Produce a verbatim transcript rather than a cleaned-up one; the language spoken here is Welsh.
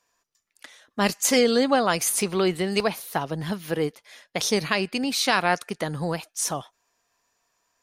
Mae'r teulu welais ti flwyddyn ddiwethaf yn hyfryd, felly rhaid i ni siarad gyda nhw eto.